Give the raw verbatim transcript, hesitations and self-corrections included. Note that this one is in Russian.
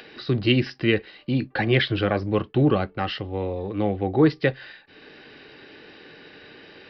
судействе и, конечно же, разбор тура от нашего нового гостя.